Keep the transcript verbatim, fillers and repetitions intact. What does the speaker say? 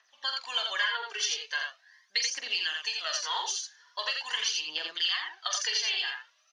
Pot col·laborar en el projecte, bé escrivint articles nous o bé corregint i ampliant els que ja hi ha.